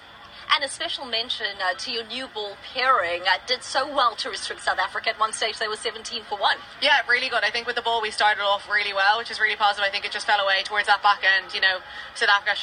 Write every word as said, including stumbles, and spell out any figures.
And a special mention uh, to your new ball pairing. Uh, did so well to restrict South Africa. At one stage, they were seventeen for one. Yeah, really good. I think with the ball, we started off really well, which is really positive. I think it just fell away towards that back end. You know, South Africa